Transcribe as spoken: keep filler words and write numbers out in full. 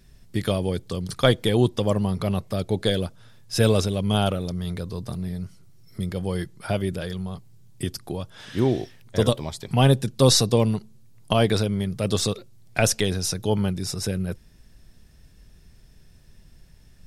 pikavoittoa, mutta kaikkea uutta varmaan kannattaa kokeilla sellaisella määrällä, minkä, tota, niin, minkä voi hävitä ilman itkua. Juu, ehdottomasti. Tota, mainittit tuossa tuon aikaisemmin, tai tuossa äskeisessä kommentissa sen, että